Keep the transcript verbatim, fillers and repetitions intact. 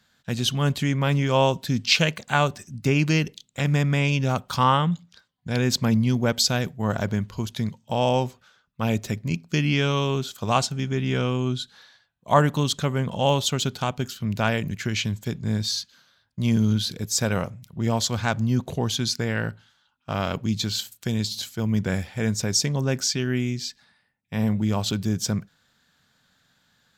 I just wanted to remind you all to check out david m m a dot com. That is my new website where I've been posting all my technique videos, philosophy videos, articles covering all sorts of topics from diet, nutrition, fitness, news, et cetera. We also have new courses there. Uh, we just finished filming the Head Inside Single Leg series, and we also did some